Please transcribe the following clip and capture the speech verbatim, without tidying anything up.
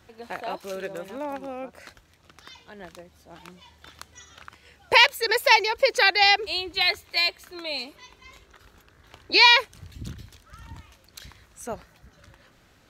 I uploaded the vlog. Another song. Pepsi, me send you a picture of them. He just text me. Yeah. So,